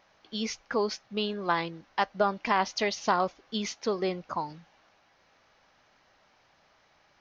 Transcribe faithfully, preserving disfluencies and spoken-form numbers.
East Coast Main Line at Doncaster South east to Lincoln.